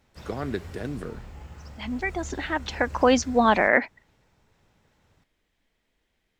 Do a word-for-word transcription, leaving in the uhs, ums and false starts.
Gone to Denver. Denver doesn't have turquoise water.